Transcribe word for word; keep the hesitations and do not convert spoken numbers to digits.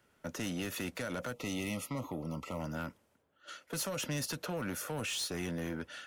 tio fick alla partier information om planerna. Försvarsminister Tolgfors säger nu